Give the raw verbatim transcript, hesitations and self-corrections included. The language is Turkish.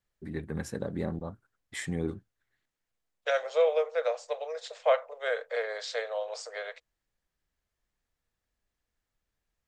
bilirdi mesela bir yandan düşünüyorum. Yani güzel olabilir. Aslında bunun için farklı bir e, şeyin olması gerek.